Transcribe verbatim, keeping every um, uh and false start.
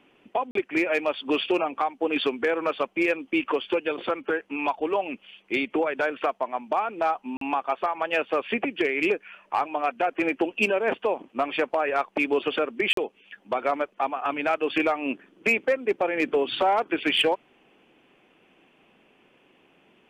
publicly ay mas gusto ng kampo ni Sombrero na sa P N P Custodial Center makulong. Ito ay dahil sa pangamba na makasama niya sa city jail ang mga dati nitong inaresto nang siya pa ay aktibo sa serbisyo. Bagamat aminado silang depende pa rin ito sa desisyon